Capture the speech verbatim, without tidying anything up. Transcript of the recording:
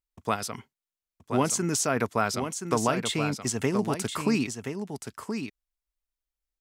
Cytoplasm. Once in the cytoplasm, Once in the, the light cytoplasm, chain is available, to, cleave. Is available to cleave.